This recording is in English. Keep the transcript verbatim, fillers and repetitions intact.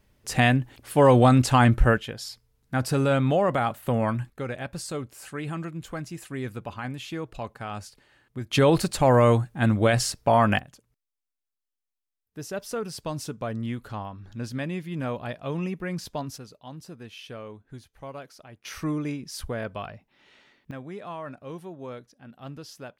ten for a one-time purchase. Now, to learn more about Thorn, go to episode three hundred twenty-three of the Behind the Shield podcast with Joel Totoro and Wes Barnett. This episode is sponsored by Newcom, and as many of you know, I only bring sponsors onto this show whose products I truly swear by. Now, we are an overworked and underslept